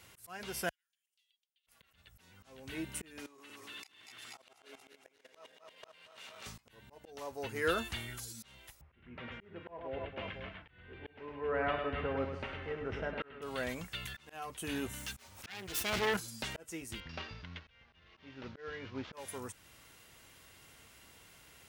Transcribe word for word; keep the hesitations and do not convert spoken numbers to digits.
Find the center. I will need to have a bubble level here. If you can see the bubble, it will move around until it's in the center of the ring. Now to find the center, that's easy. These are the bearings we sell for